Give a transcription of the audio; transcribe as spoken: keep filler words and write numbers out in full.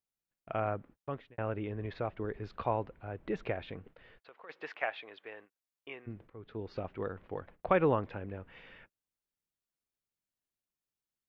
uh, functionality in the new software is called uh, disk caching. So of course disk caching has been in the Pro Tools software for quite a long time now.